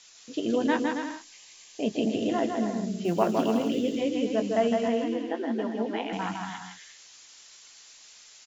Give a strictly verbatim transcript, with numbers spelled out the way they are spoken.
chị luôn á. Thì chị nghĩ là chỉ bọn chị mới bị như thế, thì gần đây thấy rất là nhiều bố mẹ mà